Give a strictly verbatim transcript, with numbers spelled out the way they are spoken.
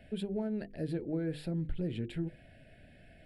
was a one, as it were, some pleasure to